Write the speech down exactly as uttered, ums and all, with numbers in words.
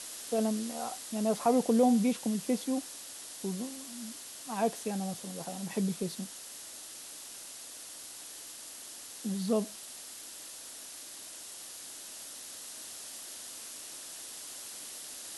فعلا. يعني اصحابي كلهم بيشكوا من الفيسيو، عكس انا مثلا بح- انا بحب الفيسيو. بالظبط.